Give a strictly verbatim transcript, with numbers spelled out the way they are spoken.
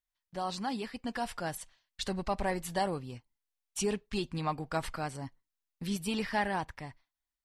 Должна ехать на Кавказ, чтобы поправить здоровье. Терпеть не могу Кавказа. Везде лихорадка.